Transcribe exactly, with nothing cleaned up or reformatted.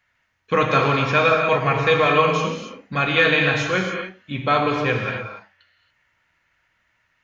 protagonizada por Marcelo Alonso, María Elena Suez y Pablo Cerdá.